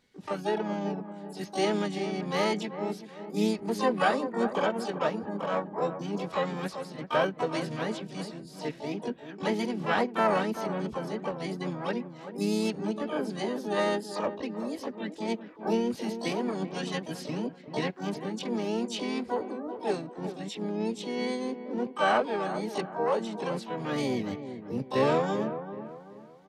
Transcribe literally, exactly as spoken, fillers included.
fazer um sistema de médicos e você vai encontrar, você vai encontrar algum de forma mais facilitada, talvez mais difícil de ser feito, mas ele vai estar lá ensinando a fazer, talvez demore, e muitas das vezes é só preguiça, porque um sistema, um projeto assim, ele é constantemente volúvel, constantemente mutável ali, você pode transformar ele. Então,